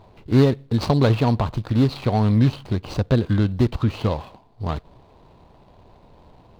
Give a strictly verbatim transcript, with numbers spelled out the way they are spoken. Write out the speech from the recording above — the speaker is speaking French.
Et elle, elle semble agir en particulier sur un muscle qui s'appelle le détrussor. Voilà.